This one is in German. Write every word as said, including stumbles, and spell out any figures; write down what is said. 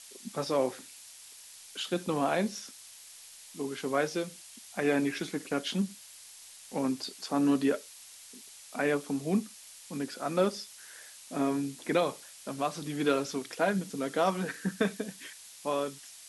pass auf. Schritt Nummer eins, logischerweise, Eier in die Schüssel klatschen. Und zwar nur die Eier vom Huhn und nichts anderes. Ähm, genau, dann machst du die wieder so klein mit so einer Gabel und